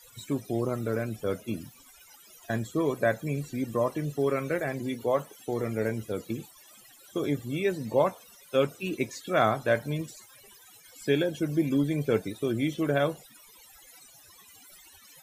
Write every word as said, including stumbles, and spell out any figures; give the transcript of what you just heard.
is to four hundred thirty, and so that means we brought in four hundred and we got four hundred thirty. So if he has got thirty extra, that means seller should be losing thirty. So he should have